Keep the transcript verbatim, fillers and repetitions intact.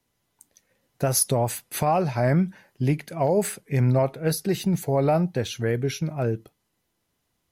Das Dorf Pfahlheim liegt auf im nordöstlichen Vorland der Schwäbischen Alb.